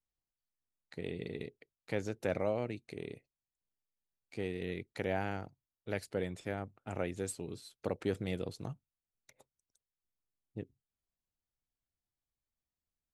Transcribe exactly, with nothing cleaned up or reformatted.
que, que es de terror y que, que crea la experiencia a raíz de sus propios miedos, ¿no? Y-